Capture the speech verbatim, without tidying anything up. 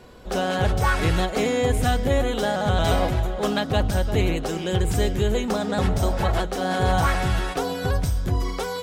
ena esa derla ona katha te dular se gay manam to paaka